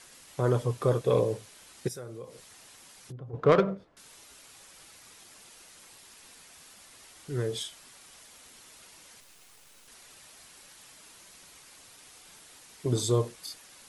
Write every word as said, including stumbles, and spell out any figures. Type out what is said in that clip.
انا فكرت اه. اسأل بقى. انت فكرت؟ ماشي. بالظبط.